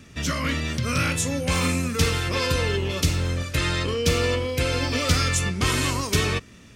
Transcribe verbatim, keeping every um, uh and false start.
Joey, that's wonderful.